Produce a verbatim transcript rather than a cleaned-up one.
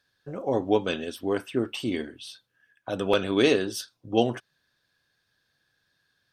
Man or woman is worth your tears, and the one who is won't